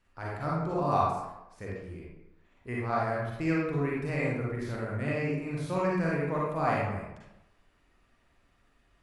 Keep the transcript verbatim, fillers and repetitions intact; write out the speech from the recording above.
"I come to ask," said he, "if I am still to retain the prisoner May in solitary confinement."